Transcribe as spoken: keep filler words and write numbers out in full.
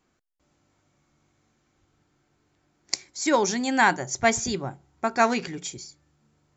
все уже не надо спасибо пока выключись